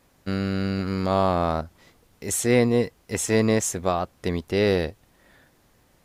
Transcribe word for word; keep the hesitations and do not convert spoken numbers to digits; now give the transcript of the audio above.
うーん、まあ、エスエヌ、エスエヌエス バーって見て、